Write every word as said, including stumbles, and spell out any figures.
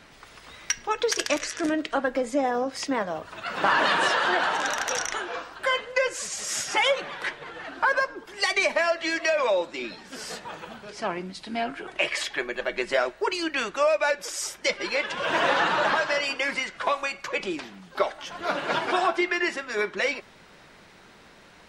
What does the excrement of a gazelle smell of? Goodness sake! How the bloody hell do you know all these? Sorry, Mister Meldrew. Excrement of a gazelle. What do you do? Go about sniffing it? How many noses Conway Twitty's got? Forty minutes of them playing.